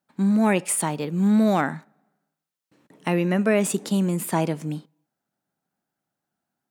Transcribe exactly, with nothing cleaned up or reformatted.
more excited, more. I remember as he came inside of me.